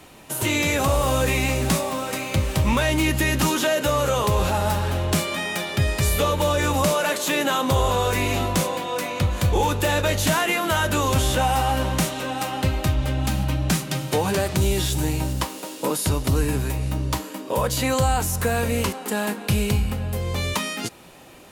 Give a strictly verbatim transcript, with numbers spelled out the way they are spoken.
Ті горі, мені ти дуже дорога, з тобою в горах чи на морі, у тебе чарівна душа. Погляд ніжний, особливий, очі ласкаві такі.